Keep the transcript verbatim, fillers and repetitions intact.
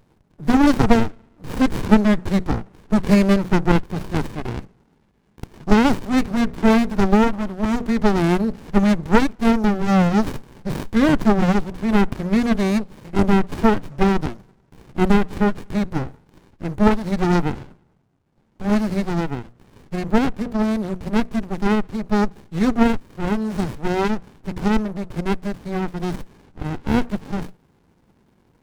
Those are the six hundred people who came in for breakfast yesterday. Last week we prayed that the Lord would woo people in, and we break down the walls, the spiritual walls between our community and our church building, and our church people. And boy did he deliver. Boy did he deliver. He brought people in who connected with other people. You brought friends as well to come and be connected here for this uh, architect